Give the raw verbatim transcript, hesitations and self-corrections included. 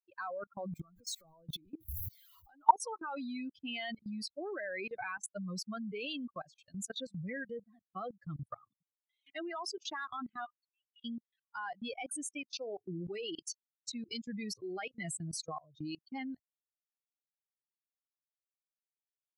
hour called Drunk Astrology, and also how you can use Horary to ask the most mundane questions, such as where did that bug come from? And we also chat on how taking uh, the existential weight to introduce lightness in astrology can